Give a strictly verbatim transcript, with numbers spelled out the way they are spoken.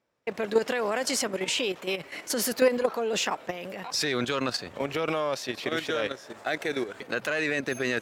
E per due o tre ore ci siamo riusciti, sostituendolo con lo shopping. Sì, un giorno sì. Un giorno sì, ci un riuscirei. Giorno sì. Anche due. Da tre diventa impegnativo.